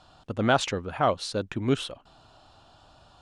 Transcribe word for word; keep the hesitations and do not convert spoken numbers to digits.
But the master of the house said to Musa,